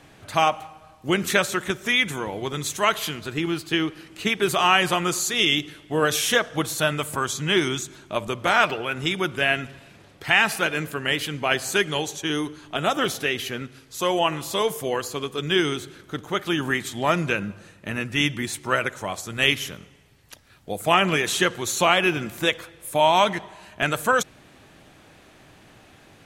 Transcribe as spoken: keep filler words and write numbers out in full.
Top Winchester Cathedral with instructions that he was to keep his eyes on the sea where a ship would send the first news of the battle, and he would then pass that information by signals to another station, so on and so forth, so that the news could quickly reach London and indeed be spread across the nation. Well, finally, a ship was sighted in thick fog, and the first